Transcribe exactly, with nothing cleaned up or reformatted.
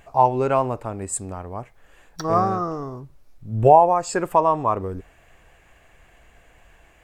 Avları anlatan resimler var. Aa. Ee, boğa başları falan var böyle.